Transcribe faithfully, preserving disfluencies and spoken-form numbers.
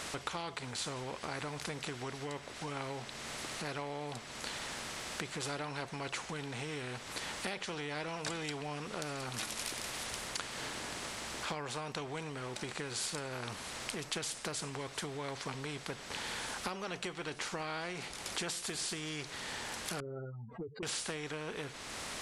for caulking, so I don't think it would work well at all because I don't have much wind here. Actually, I don't really want a horizontal windmill because uh, it just doesn't work too well for me, but I'm going to give it a try just to see uh, with this stator if